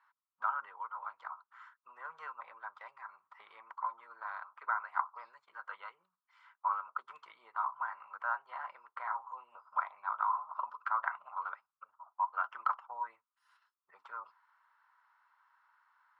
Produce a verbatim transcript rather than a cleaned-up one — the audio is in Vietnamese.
Đó là điều rất là quan trọng. Nếu như mà em làm trái ngành thì em coi như là cái bằng đại học của em nó chỉ là tờ giấy hoặc là một cái chứng chỉ gì đó mà người ta đánh giá em cao hơn một bạn nào đó ở bậc cao đẳng hoặc là bạn hoặc là trung cấp thôi, được chưa?